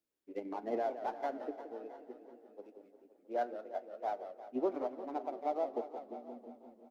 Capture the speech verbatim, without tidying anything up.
y de manera tajante puede ser un tipo de material realizado. Y bueno, la semana pasada, pues también